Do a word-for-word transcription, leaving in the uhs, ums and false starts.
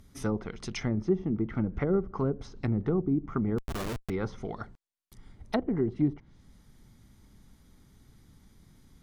filter to transition between a pair of clips and Adobe Premiere Pro C S four. Editors used